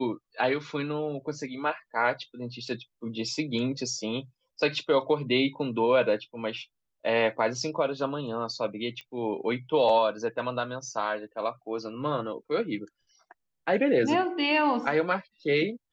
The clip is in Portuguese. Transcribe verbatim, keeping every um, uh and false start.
aí eu fui no... Consegui marcar, tipo, dentista, tipo, o dia seguinte, assim. Só que, tipo, eu acordei com dor, era, tipo, umas é, quase cinco horas da manhã. Só abria, tipo, oito horas, até mandar mensagem, aquela coisa. Mano, foi horrível. Aí, beleza. Meu Deus! Aí eu marquei...